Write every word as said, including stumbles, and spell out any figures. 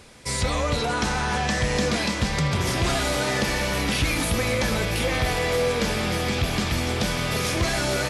So alive, thrilling keeps me in the game. Thrilling.